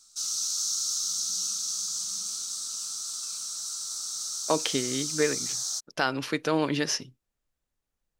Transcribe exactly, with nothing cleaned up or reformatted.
Ok, beleza. Tá, não fui tão longe assim.